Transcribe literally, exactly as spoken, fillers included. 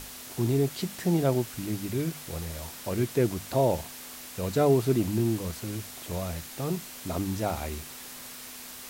본인은 키튼이라고 불리기를 원해요. 어릴 때부터 여자 옷을 입는 것을 좋아했던 남자아이.